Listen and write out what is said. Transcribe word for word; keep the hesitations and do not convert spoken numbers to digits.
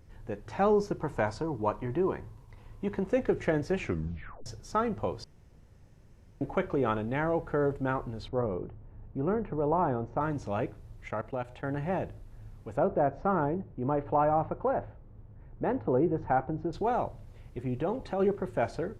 that tells the professor what you're doing. You can think of transitions as signposts. Quickly on a narrow, curved, mountainous road, you learn to rely on signs like sharp left turn ahead. Without that sign, you might fly off a cliff. Mentally, this happens as well. If you don't tell your professor